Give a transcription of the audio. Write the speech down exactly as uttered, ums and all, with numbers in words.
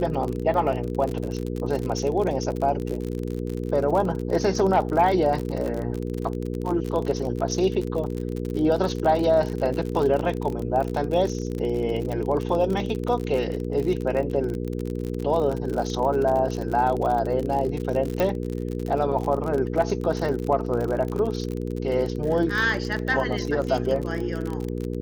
ya no, ya no los encuentras, entonces es más seguro en esa parte. Pero bueno, esa es una playa, eh, Acapulco, que es en el Pacífico, y otras playas que también te podría recomendar tal vez eh, en el Golfo de México, que es diferente el, todo, las olas, el agua, arena, es diferente. A lo mejor el clásico es el puerto de Veracruz, que es muy ah, ya estás conocido en el Pacífico también. Ahí, ¿o no?